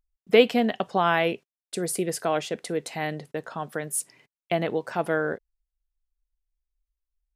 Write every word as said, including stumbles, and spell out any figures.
they can apply to receive a scholarship to attend the conference, and it will cover